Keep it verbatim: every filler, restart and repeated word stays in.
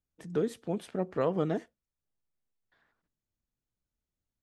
Tem dois pontos pra prova, né?